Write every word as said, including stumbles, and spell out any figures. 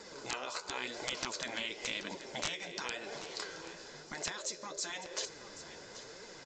Nachteil mit auf den Weg geben. Im Gegenteil, wenn sechzig Prozent